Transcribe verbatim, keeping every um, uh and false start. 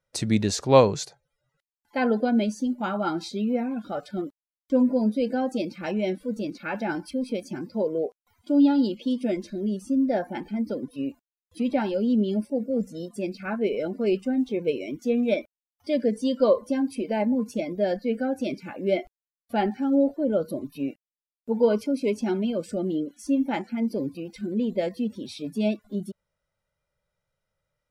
to be disclosed. 大陆官媒新华网十一月二号称，中共最高检察院副检察长邱学强透露，中央已批准成立新的反贪总局，局长由一名副部级检察委员会专职委员兼任。这个机构将取代目前的最高检察院反贪污贿赂总局。不过，邱学强没有说明新反贪总局成立的具体时间以及